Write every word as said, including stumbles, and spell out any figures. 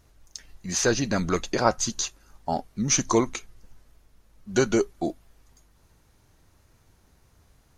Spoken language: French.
Il s'agit d'un bloc erratique en muschelkalk de de haut.